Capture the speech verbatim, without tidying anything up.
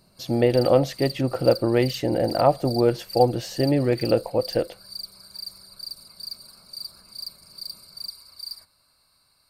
made an unscheduled collaboration and afterwards formed a semi-regular quartet.